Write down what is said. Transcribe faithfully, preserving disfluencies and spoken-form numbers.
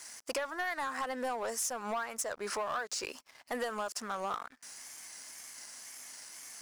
The governor now had a meal with some wines up before Archie, and then left him alone.